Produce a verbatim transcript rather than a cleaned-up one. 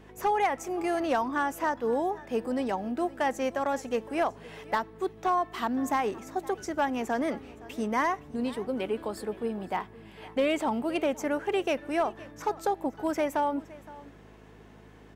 서울의 아침 기온이 영하 사 도, 대구는 영 도까지 떨어지겠고요. 낮부터 밤 사이 서쪽 지방에서는 비나 눈이 조금 내릴 것으로 보입니다. 내일 전국이 대체로 흐리겠고요. 서쪽 곳곳에서